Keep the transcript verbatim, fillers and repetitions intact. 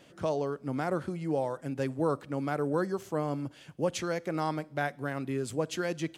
color, no matter who you are, and they work no matter where you're from, what your economic background is, what your education